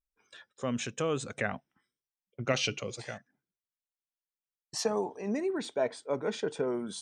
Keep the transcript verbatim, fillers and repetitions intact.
From Chateau's account. Auguste Chateau's account. So, in many respects, Auguste Chateau's